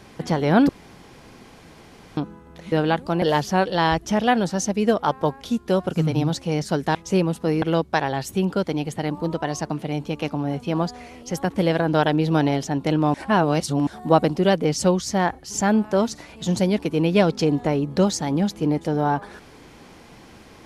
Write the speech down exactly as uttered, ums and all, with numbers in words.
Chaleón. De hablar con él. La, la charla nos ha sabido a poquito porque uh-huh. teníamos que soltar. Sí, hemos podido irlo para las cinco, tenía que estar en punto para esa conferencia que, como decíamos, se está celebrando ahora mismo en el San Telmo. Ah, es un Boaventura de Sousa Santos, es un señor que tiene ya ochenta y dos años, tiene todo a